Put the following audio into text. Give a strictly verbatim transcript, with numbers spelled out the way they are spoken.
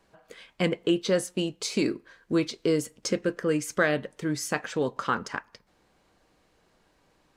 and H S V two, which is typically spread through sexual contact.